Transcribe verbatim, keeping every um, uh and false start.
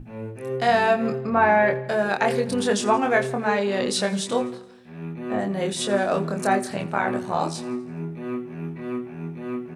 Um, maar uh, eigenlijk toen ze zwanger werd van mij uh, is ze gestopt. En heeft ze ook een tijd geen paarden gehad.